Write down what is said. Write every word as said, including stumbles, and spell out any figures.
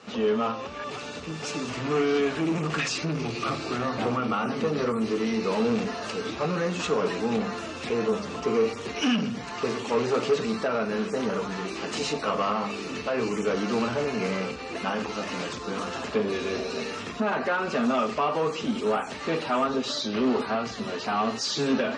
绝吗? 정말 흘림까지는 못 봤고요. 정말 많은 팬 여러분들이 너무 환호를 해주셔가지고 저희도 되게 계속 거기서 계속 있다가는 팬 여러분들이 다치실까봐 빨리 우리가 이동을 하는 게 나을 것 같아가지고요. 对对对。那刚刚讲到 bubble tea 以外，对台湾的食物还有什么想要吃的